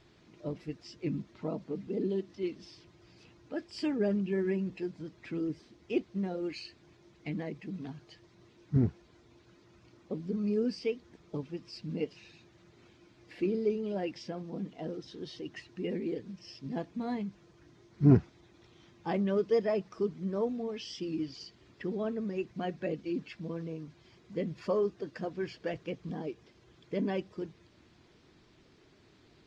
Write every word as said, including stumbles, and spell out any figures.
of its improbabilities, but surrendering to the truth it knows and I do not. Hmm. Of the music of its myth, feeling like someone else's experience, not mine. Hmm. I know that I could no more cease to want to make my bed each morning, then fold the covers back at night, than I could